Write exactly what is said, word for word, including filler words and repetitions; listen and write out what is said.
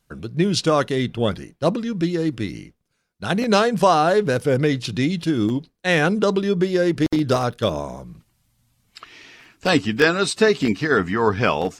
But News Talk eight twenty, W B A P, ninety-nine point five F M H D two, and W B A P dot com. Thank you, Dennis. Taking care of your health